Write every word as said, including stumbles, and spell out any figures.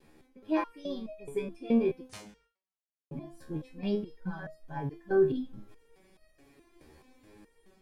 The caffeine is intended to keep which may be caused by the codeine.